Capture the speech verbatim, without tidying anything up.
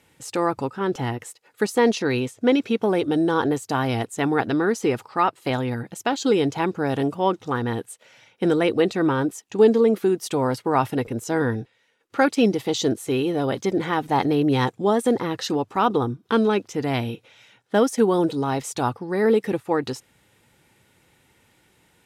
Historical context. For centuries, many people ate monotonous diets and were at the mercy of crop failure, especially in temperate and cold climates. In the late winter months, dwindling food stores were often a concern. Protein deficiency, though it didn't have that name yet, was an actual problem, unlike today. Those who owned livestock rarely could afford to